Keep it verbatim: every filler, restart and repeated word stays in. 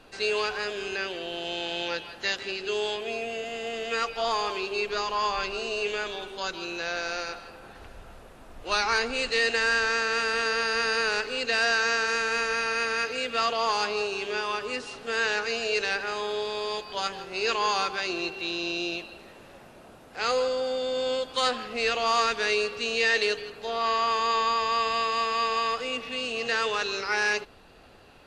وأمنا واتخذوا من مقام إبراهيم مصلى وعهدنا إلى إبراهيم وإسماعيل أن طهرا بيتي أن طهرا بيتي للطائفين والعاكفين